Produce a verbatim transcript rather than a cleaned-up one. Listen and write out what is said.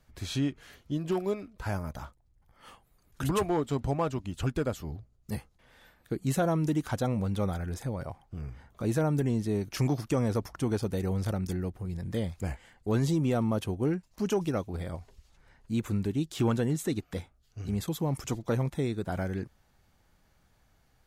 듯이 인종은 다양하다. 그렇죠. 물론 뭐 저 버마족이 절대 다수. 네. 이 사람들이 가장 먼저 나라를 세워요. 음. 그러니까 이 사람들이 이제 중국 국경에서 북쪽에서 내려온 사람들로 보이는데 네. 원시 미얀마족을 뿌족이라고 해요. 이 분들이 기원전 일 세기 때 음. 이미 소소한 부족국가 형태의 그 나라를